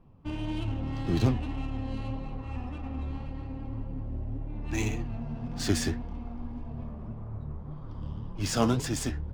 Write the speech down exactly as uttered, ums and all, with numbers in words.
Duydun? Neyi? Sesi. İsa'nın sesi.